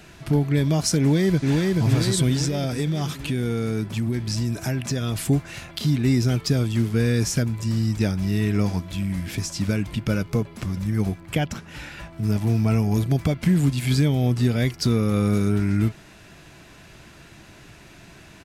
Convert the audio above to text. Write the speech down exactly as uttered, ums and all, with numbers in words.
Pour les Marcel Wave, Wave enfin ce sont Isa et Marc euh, du webzine Alter Info qui les interviewaient samedi dernier lors du festival Pipe à la Pop numéro quatre. Nous n'avons malheureusement pas pu vous diffuser en direct euh, le